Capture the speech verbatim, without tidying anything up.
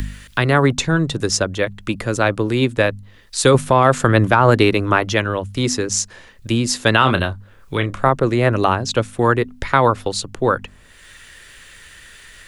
I now return to the subject because I believe that, so far from invalidating my general thesis, these phenomena, when properly analyzed, afford it powerful support.